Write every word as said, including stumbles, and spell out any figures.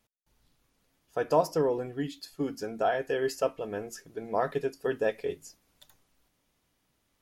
Phytosterol-enriched foods and dietary supplements have been marketed for decades.